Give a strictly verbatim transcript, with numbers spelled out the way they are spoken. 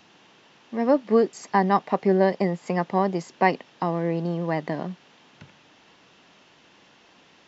rubber boots are not popular in Singapore despite our rainy weather